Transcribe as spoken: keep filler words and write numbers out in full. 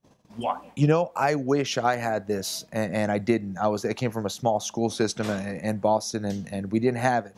Why? You know, I wish I had this, and, and I didn't. I was I came from a small school system in, in Boston, and, and we didn't have it.